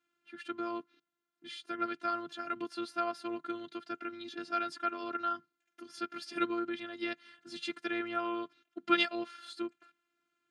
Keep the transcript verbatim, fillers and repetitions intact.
už to byl, když takhle vytáhnu třeba robot, co dostává solo kill, mu to v té první hře z Arenská do Lorna. To se prostě robovi běžně neděje. Zvyček, který měl úplně off vstup